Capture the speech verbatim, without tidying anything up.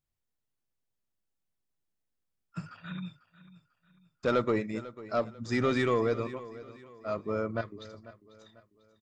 चलो कोई नहीं, अब जीरो जीरो हो गए दोनों। अब मैं पूछता हूँ।